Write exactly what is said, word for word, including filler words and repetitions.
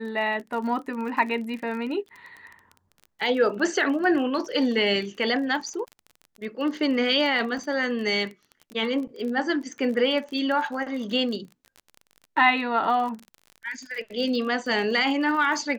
الطماطم والحاجات دي، فاهماني؟ ايوه بصي عموما ونطق ال- الكلام نفسه بيكون في النهاية مثلا، يعني انت- مثلا في اسكندرية في اللي هو حوار الجني، ايوه اه. عشرة جنيه مثلا، لا هنا هو عشرة